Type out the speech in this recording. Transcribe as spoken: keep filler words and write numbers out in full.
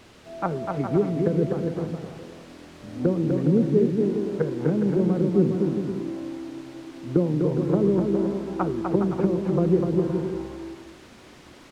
al siguiente reparto, don Benítez Fernando Martín, don Gonzalo Alfonso Vallejo.